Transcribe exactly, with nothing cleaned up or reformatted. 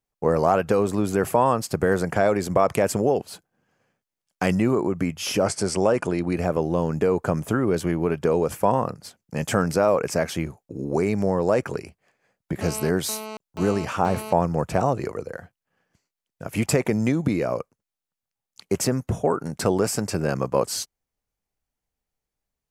where a lot of does lose their fawns to bears and coyotes and bobcats and wolves. I knew it would be just as likely we'd have a lone doe come through as we would a doe with fawns. And it turns out it's actually way more likely because there's really high fawn mortality over there. Now, if you take a newbie out, it's important to listen to them about